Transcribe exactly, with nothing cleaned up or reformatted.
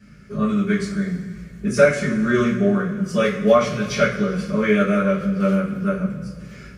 onto the big screen. It's actually really boring. It's like watching a checklist. Oh yeah, that happens, that happens, that happens.